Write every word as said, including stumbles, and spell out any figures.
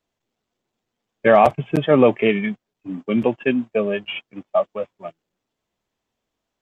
Their offices are located in Wimbledon Village in south-west London.